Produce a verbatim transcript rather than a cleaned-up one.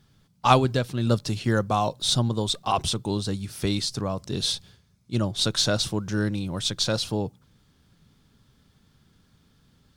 I would definitely love to hear about some of those obstacles that you faced throughout this, you know, successful journey or successful